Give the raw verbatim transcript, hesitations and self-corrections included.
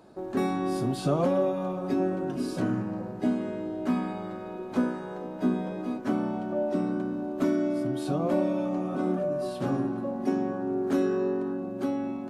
Some sort of sun, some sort of smoke.